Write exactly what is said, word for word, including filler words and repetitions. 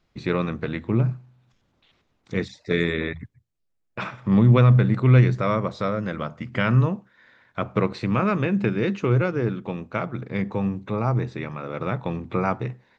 hicieron en película. Este, Muy buena película y estaba basada en el Vaticano. Aproximadamente, de hecho, era del concable, eh, conclave se llama, de verdad, conclave.